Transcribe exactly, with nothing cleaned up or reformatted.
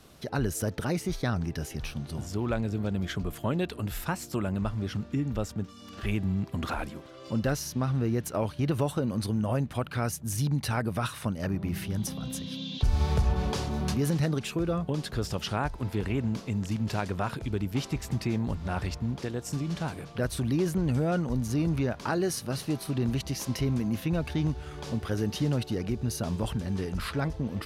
Ja, alles. Seit dreißig Jahren geht das jetzt schon so. So lange sind wir nämlich schon befreundet und fast so lange machen wir schon irgendwas mit Reden und Radio. Und das machen wir jetzt auch jede Woche in unserem neuen Podcast Sieben Tage wach von R B B vierundzwanzig. Wir sind Hendrik Schröder und Christoph Schrag und wir reden in Sieben Tage wach über die wichtigsten Themen und Nachrichten der letzten sieben Tage. Dazu lesen, hören und sehen wir alles, was wir zu den wichtigsten Themen in die Finger kriegen und präsentieren euch die Ergebnisse am Wochenende in schlanken und